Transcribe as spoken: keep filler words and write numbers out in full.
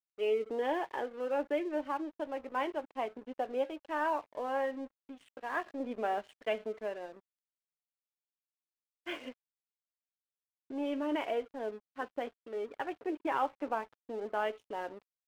Ne? Also da sehen wir, haben schon mal Gemeinsamkeiten, Südamerika und die Sprachen, die wir sprechen können. Nee, meine Eltern tatsächlich. Aber ich bin hier aufgewachsen in Deutschland.